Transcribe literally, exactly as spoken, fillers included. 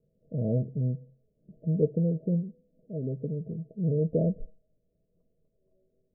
And in definition, I look at it in new tab.